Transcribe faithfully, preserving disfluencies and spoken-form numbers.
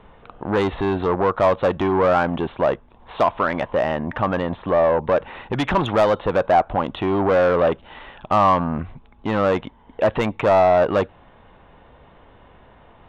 races or workouts I do where I'm just like suffering at the end, coming in slow, but it becomes relative at that point too, where like, um, you know, like I think uh, like